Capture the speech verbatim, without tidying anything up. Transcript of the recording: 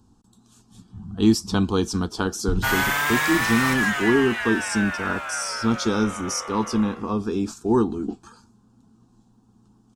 I use templates in my text editor to quickly generate boilerplate syntax, such as the skeleton of a for loop.